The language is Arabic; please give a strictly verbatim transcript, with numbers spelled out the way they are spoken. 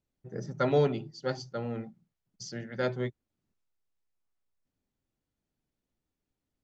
ستاموني، اسمها ستاموني، بس مش بتاعت ويجز.